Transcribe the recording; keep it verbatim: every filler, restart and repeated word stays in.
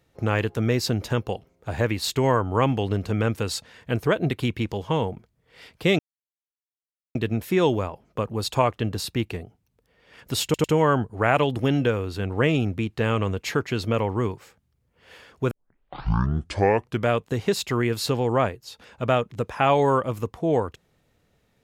Night at the Mason Temple. A heavy storm rumbled into Memphis and threatened to keep people home. King didn't feel well, but was talked into speaking. The storm rattled windows and rain beat down on the church's metal roof. With King talked about the history of civil rights, about the power of the poor